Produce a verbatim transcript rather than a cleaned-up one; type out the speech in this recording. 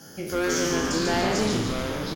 version of humanity.